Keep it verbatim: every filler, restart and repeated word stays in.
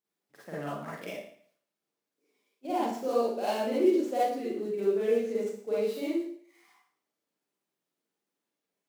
criminal market? Yeah, so uh, maybe to start with, with your very first question,